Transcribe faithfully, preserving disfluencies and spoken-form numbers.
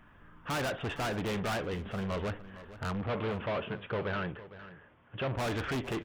Hyde actually started the game brightly in Sonny Mosley, and we're probably unfortunate to go behind. John Poyser free kick